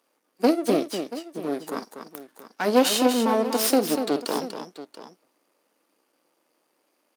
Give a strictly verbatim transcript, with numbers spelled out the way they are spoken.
Вийдіть, Вуйко, а я ще ж мало посиджу тут.